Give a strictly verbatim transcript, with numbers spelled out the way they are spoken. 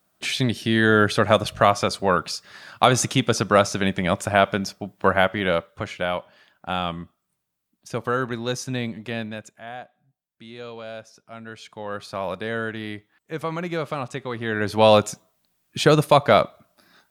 Interesting to hear sort of how this process works. Obviously, keep us abreast of anything else that happens. We're happy to push it out. Um, so for everybody listening, again, that's at B O S underscore solidarity. If I'm going to give a final takeaway here as well, it's show the fuck up.